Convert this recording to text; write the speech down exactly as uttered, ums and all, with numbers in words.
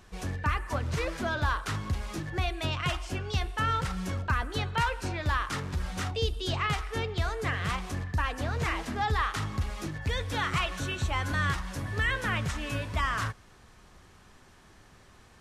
把果汁喝了。妹妹爱吃面包，把面包吃了。弟弟爱喝牛奶，把牛奶喝了。哥哥爱吃什么？妈妈知道。